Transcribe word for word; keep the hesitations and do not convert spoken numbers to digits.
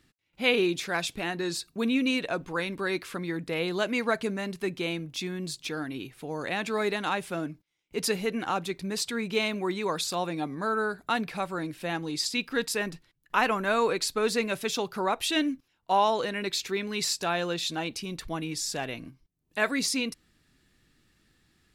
Hey, Trash Pandas. When you need a brain break from your day, let me recommend the game June's Journey for Android and iPhone. It's a hidden object mystery game where you are solving a murder, uncovering family secrets, and, I don't know, exposing official corruption, all in an extremely stylish nineteen twenties setting. Every scene